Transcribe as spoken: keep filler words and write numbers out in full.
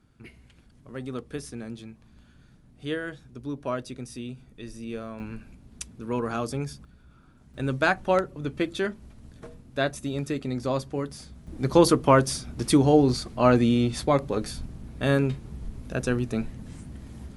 a regular piston engine. Here, the blue parts you can see is the um, the rotor housings. And the back part of the picture, that's the intake and exhaust ports. The closer parts, the two holes, are the spark plugs. And that's everything.